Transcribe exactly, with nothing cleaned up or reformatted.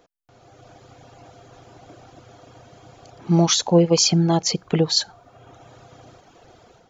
мужской восемнадцать плюс